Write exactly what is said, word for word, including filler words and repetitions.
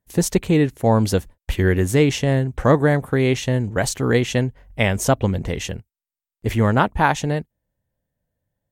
sophisticated forms of periodization, program creation, restoration, and supplementation. If you are not passionate,